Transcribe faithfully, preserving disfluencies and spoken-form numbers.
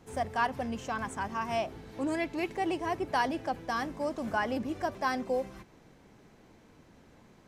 सरकार पर निशाना साधा है। उन्होंने ट्वीट कर लिखा कि ताली कप्तान को तो गाली भी कप्तान को।